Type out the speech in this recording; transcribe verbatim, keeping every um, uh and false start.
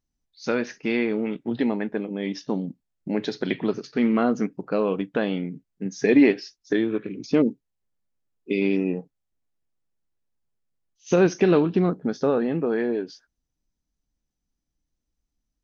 ¿Sabes qué? Un- últimamente no me he visto m- muchas películas, estoy más enfocado ahorita en, en series, series de televisión. Eh, ¿Sabes qué? La última que me estaba viendo es